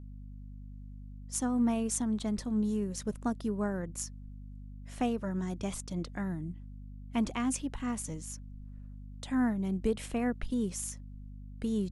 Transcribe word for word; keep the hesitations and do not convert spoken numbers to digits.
So may some gentle muse with lucky words favor my destined urn, and as he passes, turn and bid fair peace be